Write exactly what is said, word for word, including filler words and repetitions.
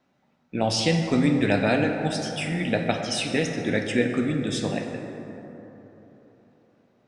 L'ancienne commune de Laval constitue la partie sud-est de l'actuelle commune de Sorède.